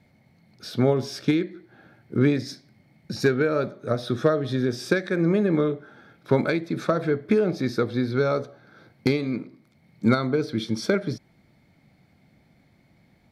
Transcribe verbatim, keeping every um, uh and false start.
small skip with the word Asufah, which is the second minimal from eighty-five appearances of this word in Numbers, which in itself is